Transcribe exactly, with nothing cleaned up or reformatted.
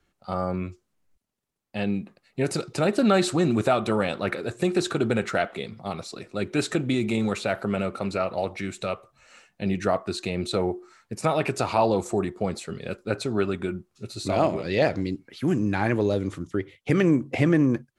Um, and, you know, t- tonight's a nice win without Durant. Like, I think this could have been a trap game, honestly. Like, this could be a game where Sacramento comes out all juiced up and you drop this game. So it's not like it's a hollow forty points for me. That, that's a really good, that's a solid no, win. Yeah. I mean, he went nine of eleven from three. Him and, him and